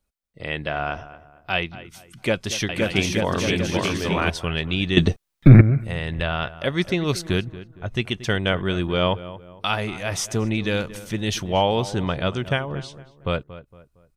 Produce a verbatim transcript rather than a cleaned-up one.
and uh, I got the sugar cane farm, which was the last one I needed. Mm-hmm. And uh, everything looks good. I think it turned out really well. I, I still need to finish walls in my other towers, but